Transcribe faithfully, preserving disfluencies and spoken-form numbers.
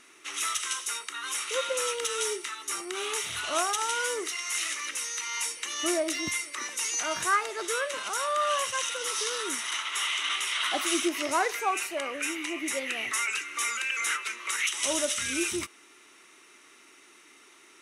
Oh. Oh, ga je dat doen? Oh, ga je dat doen? Als je niet te vooruit valt zo, met die dingen. Oh, dat is niet.